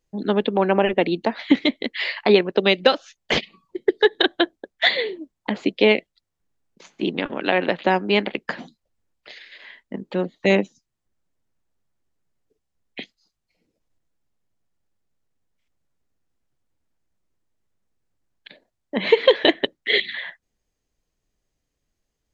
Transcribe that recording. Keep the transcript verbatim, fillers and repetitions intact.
No me tomé una margarita. Ayer me tomé dos. Así que sí, mi amor, la verdad estaban bien ricas. Entonces,